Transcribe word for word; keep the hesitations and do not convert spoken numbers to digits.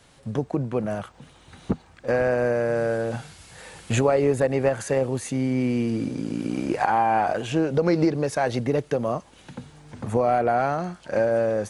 beaucoup de bonheur. Euh, joyeux anniversaire aussi à je damay lire message yi directement voilà euh,